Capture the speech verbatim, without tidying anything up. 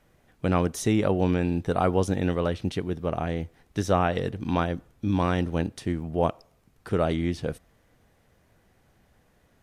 When I would see a woman that I wasn't in a relationship with but I desired, my mind went to what could I use her for?